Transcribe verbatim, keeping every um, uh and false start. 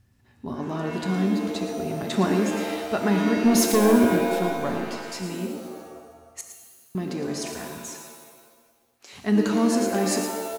Well, a lot of the times, particularly in my twenties, but my heart was full and it felt right to me, my dearest friends. And the causes I support